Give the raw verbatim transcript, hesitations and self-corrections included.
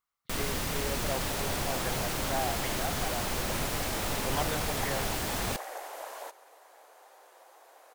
Sí, sí, otra alternativa amiga para tomar de